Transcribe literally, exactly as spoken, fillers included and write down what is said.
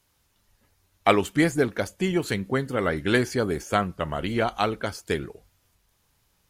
A los pies del castillo se encuentra la iglesia de Santa María al Castello.